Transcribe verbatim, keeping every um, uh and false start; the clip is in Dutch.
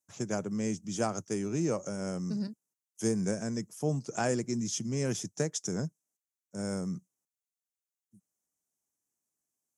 je daar de meest bizarre theorieën um, mm-hmm. vinden. En ik vond eigenlijk in die Sumerische teksten... Um,